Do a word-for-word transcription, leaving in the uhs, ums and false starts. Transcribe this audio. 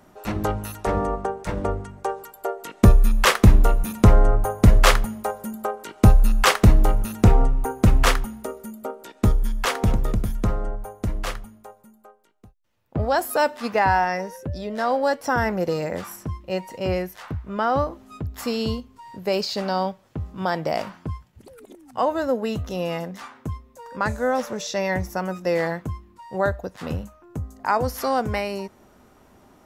What's up, you guys? You know what time it is. It is Motivational Monday. Over the weekend, my girls were sharing some of their work with me. I was so amazed